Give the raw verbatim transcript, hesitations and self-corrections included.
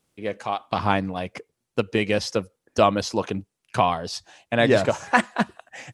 you get caught behind like the biggest of dumbest looking cars. And I yes. just go,